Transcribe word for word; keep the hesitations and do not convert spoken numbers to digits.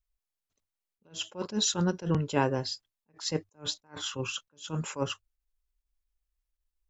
Les potes són ataronjades, excepte els tarsos, que són foscs.